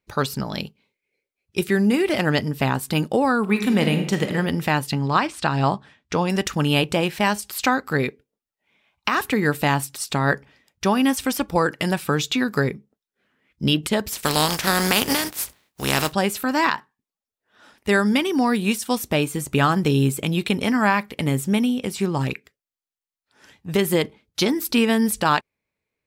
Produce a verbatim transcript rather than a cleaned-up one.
personally. If you're new to intermittent fasting or recommitting to the intermittent fasting lifestyle, join the twenty-eight day Fast Start group. After your fast start, join us for support in the first year group. Need tips for long-term maintenance? We have a place for that. There are many more useful spaces beyond these, and you can interact in as many as you like. Visit jen stevens dot com